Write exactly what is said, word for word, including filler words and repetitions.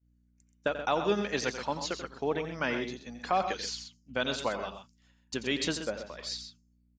That album is a concert recording made in Caracas, Venezuela, De Vita's birthplace.